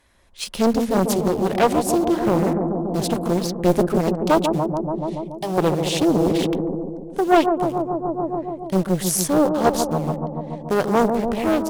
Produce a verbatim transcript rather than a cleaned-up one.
She came to fancy that whatever seemed to her must, of course, be the correct judgment, and whatever she wished, the right thing, and grew so obstinate that at length her parents